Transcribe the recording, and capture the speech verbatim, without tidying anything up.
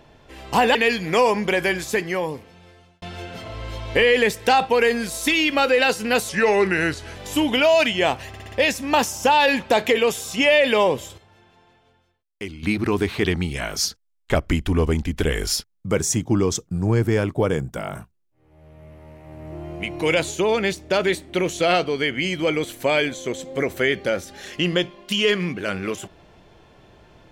En el nombre del Señor. Él está por encima de las naciones. Su gloria es más alta que los cielos. El libro de Jeremías, capítulo veintitrés, versículos nueve al cuarenta. Mi corazón está destrozado debido a los falsos profetas y me tiemblan los